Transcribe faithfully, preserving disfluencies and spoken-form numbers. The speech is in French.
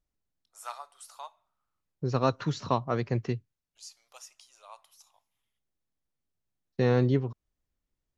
Zarathustra? Zarathustra avec un T. Je sais même pas c'est qui Zarathustra. C'est un livre